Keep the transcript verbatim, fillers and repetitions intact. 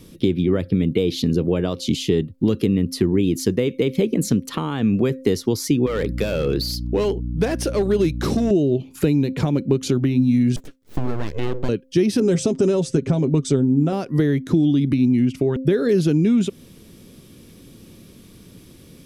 give you recommendations of what else you should look into to read. So they've, they've taken some time with this. We'll see where it goes. Well, that's a really cool thing that comic books are being used for right now. But Jason, there's something else that comic books are not very coolly being used for. There is a news